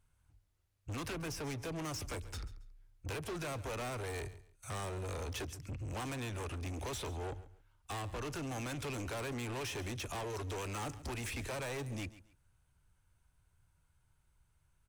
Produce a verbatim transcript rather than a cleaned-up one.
Nu trebuie să uităm un aspect. Dreptul de apărare al oamenilor din Kosovo a apărut în momentul în care Milosevic a ordonat purificarea etnică.